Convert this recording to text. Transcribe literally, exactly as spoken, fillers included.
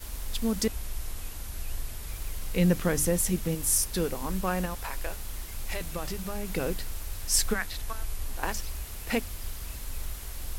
much more difficult. In the process, he'd been stood on by an alpaca, head-butted by a goat, scratched by a bat, pecked